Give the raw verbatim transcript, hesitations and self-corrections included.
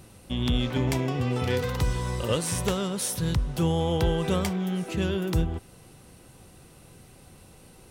میدونه از دست دادم که